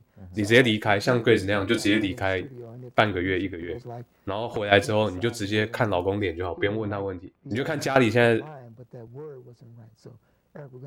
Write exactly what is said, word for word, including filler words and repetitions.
你直接离开，像 Grace 那样就直接离开半个月一个月，然后回来之后你就直接看老公脸就好，不用问他问题，你就看家里现在